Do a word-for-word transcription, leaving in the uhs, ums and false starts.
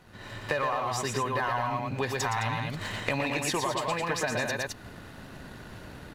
that'll obviously go down with time. And when it gets to about twenty percent, that's